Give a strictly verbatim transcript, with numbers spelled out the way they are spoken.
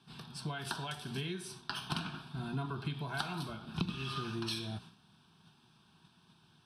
That's why I selected these. Uh, a number of people had them, but these are the uh,